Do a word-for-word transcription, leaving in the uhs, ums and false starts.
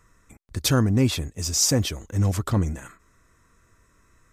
Determination is essential in overcoming them.